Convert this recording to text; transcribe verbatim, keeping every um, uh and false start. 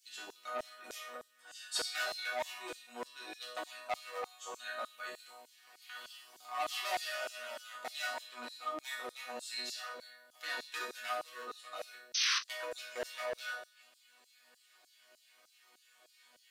சொன்னாரு